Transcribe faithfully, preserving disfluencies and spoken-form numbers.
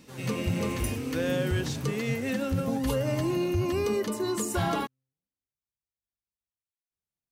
There is still a way to solve.